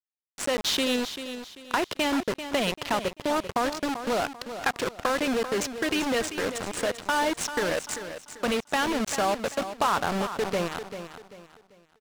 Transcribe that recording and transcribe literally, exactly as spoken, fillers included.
Said she, I can but think how the poor parson looked after parting with his pretty mistress in such high spirits when he found himself at the bottom of the dam.